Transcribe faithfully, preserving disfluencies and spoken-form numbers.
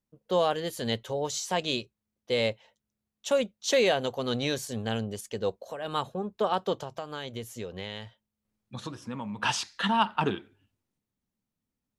んと、あれですよね、投資詐欺って、ちょいちょい、あの、このニュースになるんですけど、これ、ま、ほんと後絶たないですよね。ま、そうですね、ま、昔からある